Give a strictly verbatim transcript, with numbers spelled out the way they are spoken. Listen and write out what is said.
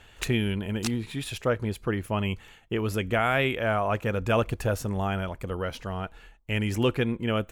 tune, and it used to strike me as pretty funny. It was a guy uh, like at a delicatessen line, at, like at a restaurant, and he's looking, you know, at